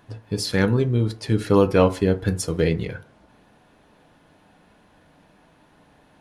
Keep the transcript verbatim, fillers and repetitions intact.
His family moved to Philadelphia, Pennsylvania.